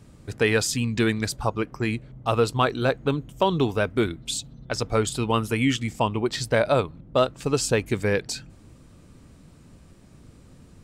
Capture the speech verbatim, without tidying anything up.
If they are seen doing this publicly, others might let them fondle their boobs, as opposed to the ones they usually fondle, which is their own, but for the sake of it,